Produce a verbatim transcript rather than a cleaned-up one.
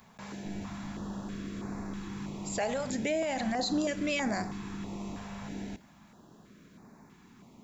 салют сбер нажми отмена